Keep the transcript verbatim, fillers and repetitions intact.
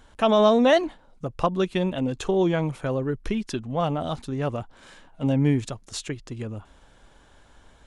"Come along then," the publican and the tall young fellow repeated one after the other, and they moved up the street together.